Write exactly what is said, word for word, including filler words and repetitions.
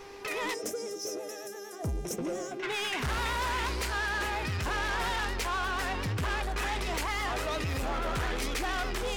Love me hard, hard, hard, harder than you have before. Love me